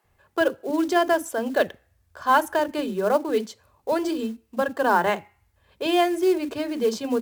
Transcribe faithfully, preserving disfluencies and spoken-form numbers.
ਪਰ ਊਰਜਾ ਦਾ ਸੰਕਟ ਖਾਸ ਕਰਕੇ ਯੂਰਪ ਵਿੱਚ ਉਂਝ ਹੀ ਬਰਕਰਾਰ ਹੈ। ਏ ਐਨ ਜੀ ਵਿਖੇ ਵਿਦੇਸ਼ੀ